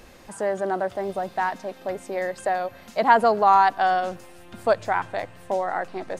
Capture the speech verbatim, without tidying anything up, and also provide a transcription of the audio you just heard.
And other things like that take place here. So it has a lot of foot traffic for our campus.